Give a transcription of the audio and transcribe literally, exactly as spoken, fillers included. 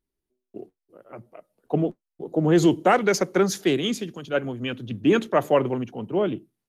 como, como resultado dessa transferência de quantidade de movimento de dentro para fora do volume de controle,